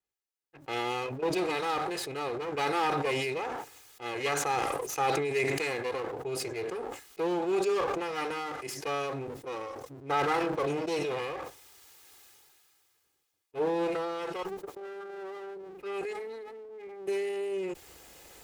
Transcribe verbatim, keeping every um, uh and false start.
अ, वो जो गाना आपने सुना होगा, गाना आप गाइएगा अ, या सा साथ में देखते हैं अगर हो सके तो। तो वो जो अपना गाना इसका अ, नादान परिंदे जो है ओ नादान परिंदे